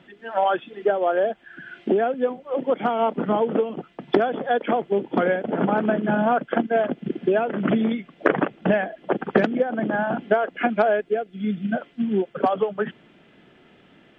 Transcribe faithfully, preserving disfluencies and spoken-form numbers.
ဒီနေ့မှာရှိနေကြပါတယ်တရားရုံးဥက္ကဋ္ဌကပထမဆုံး Judge Edhoff ကိုခေါ်တဲ့မြန်မာနိုင်ငံကခန့်တဲ့တရားသူကြီးနဲ့ဂမ်ဘီယာနိုင်ငံကခန့်ထားတဲ့တရားသူကြီးနဲ့ဦးကိုပထမဆုံး